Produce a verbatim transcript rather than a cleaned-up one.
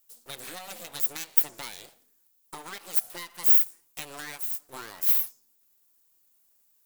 with who he was meant to be, or what his purpose in life was.